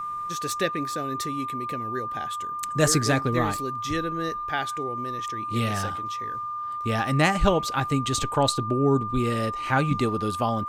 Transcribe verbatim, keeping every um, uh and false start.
just a stepping stone until you can become a real pastor. That's there, exactly there's right. There's legitimate pastoral ministry in yeah. the second chair. Yeah, and that helps, I think, just across the board with how you deal with those volunteers.